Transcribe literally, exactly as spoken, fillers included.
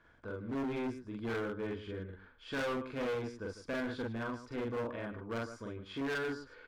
The movies, the Eurovision Showcase, the Spanish Announce Table, and Wrestling Cheers.